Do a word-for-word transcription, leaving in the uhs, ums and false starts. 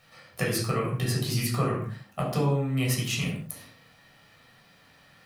tedy skoro deset tisíc korun, a to měsíčně.